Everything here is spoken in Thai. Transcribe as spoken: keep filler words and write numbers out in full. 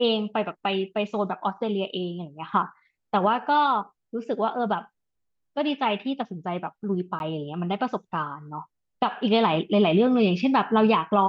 เองไปแบบไปไปโซนแบบออสเตรเลียเองอย่างเงี้ยค่ะแต่ว่าก็รู้สึกว่าเออแบบก็ดีใจที่ตัดสินใจแบบลุยไปอย่างเงี้ยมันได้ประสบการณ์เนาะกับอีกหลายๆหลายๆเรื่องเลยอย่างเช่นแบบเราอยากลอง